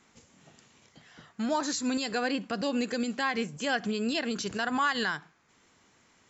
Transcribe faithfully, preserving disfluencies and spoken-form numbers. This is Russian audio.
можешь мне говорит подобный комментарий сделать мне нервничать нормально